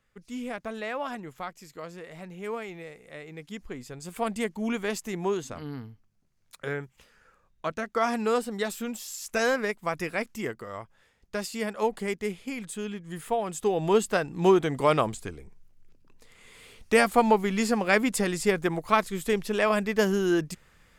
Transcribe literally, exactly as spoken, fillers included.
De her, der laver han jo faktisk også, han hæver en af energipriserne, så får han de her gule veste imod sig. Mm. Øh, og der gør han noget, som jeg synes stadigvæk var det rigtige at gøre. Der siger han, okay, det er helt tydeligt, vi får en stor modstand mod den grønne omstilling. Derfor må vi ligesom revitalisere det demokratiske system, så laver han det, der hedder